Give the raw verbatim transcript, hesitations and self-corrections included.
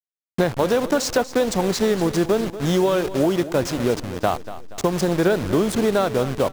네, 어제부터 시작된 정시 모집은 이월 오일까지 이어집니다. 수험생들은 논술이나 면접,